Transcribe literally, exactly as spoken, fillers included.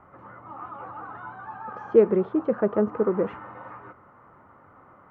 Все грехи Тихоокеанский рубеж.